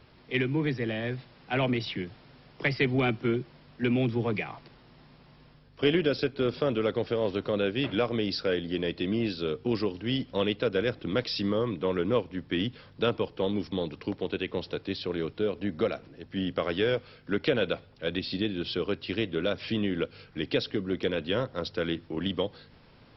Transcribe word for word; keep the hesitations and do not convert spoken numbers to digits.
et le mauvais élève. Alors messieurs, pressez-vous un peu, le monde vous regarde. Prélude à cette fin de la conférence de Camp David, l'armée israélienne a été mise aujourd'hui en état d'alerte maximum dans le nord du pays. D'importants mouvements de troupes ont été constatés sur les hauteurs du Golan. Et puis par ailleurs, le Canada a décidé de se retirer de la FINUL. Les casques bleus canadiens installés au Liban